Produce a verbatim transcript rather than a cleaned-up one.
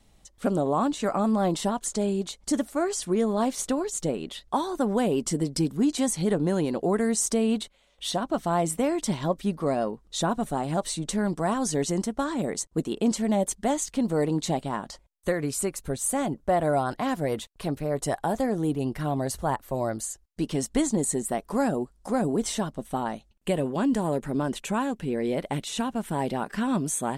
From the launch your online shop stage to the first real-life store stage, all the way to the did we just hit a million orders stage, Shopify is there to help you grow. Shopify helps you turn browsers into buyers with the internet's best converting checkout. thirty-six percent better on average compared to other leading commerce platforms. Because businesses that grow, grow with Shopify. Get a one dollar per month trial period at shopify.com slash